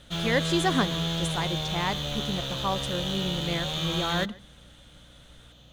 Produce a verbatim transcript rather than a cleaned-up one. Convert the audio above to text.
Care if she's a hundred, decided Tad, picking up the halter and leading the mare from the yard.